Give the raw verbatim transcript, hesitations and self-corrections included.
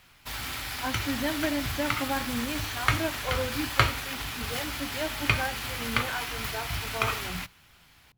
Astисем вӗрентсе хӑварнине ҫамрӑк оружи полицейскисем кӗте пулса ҫӳнине асӑнсах хӑварнӑ.